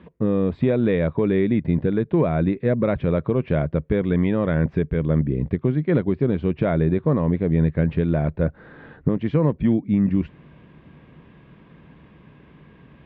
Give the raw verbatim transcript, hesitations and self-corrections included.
eh, si allea con le elite intellettuali e abbraccia la crociata per le minoranze e per l'ambiente, così che la questione sociale ed economica viene cancellata. Non ci sono più ingiustizie